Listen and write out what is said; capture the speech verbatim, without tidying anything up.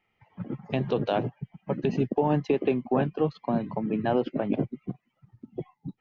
En total, participó en siete encuentros con el combinado español.